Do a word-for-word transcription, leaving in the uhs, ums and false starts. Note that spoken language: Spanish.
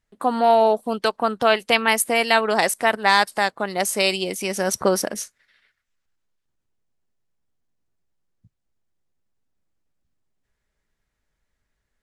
como junto con todo el tema este de la Bruja Escarlata, con las series y esas cosas.